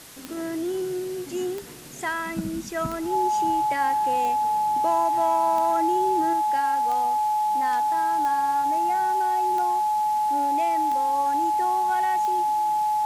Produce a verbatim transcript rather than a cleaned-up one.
人参山椒にしたけごぼうにむかごなたまめ山芋無年棒に唐辛子